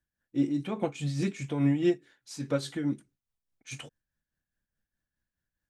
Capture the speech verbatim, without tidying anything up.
Et et toi, quand tu disais que tu t'ennuyais, c'est parce que tu trou